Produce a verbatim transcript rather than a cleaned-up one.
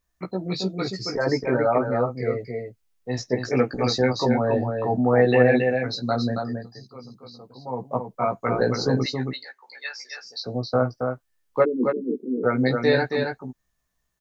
parte muy superficial y que le daba miedo que, que este, este lo que conocieron como, como, él, como él era, él era personalmente. Entonces, como, como, como para perder su brillo, como estaba, estaba, cuál, cuál, realmente era, era como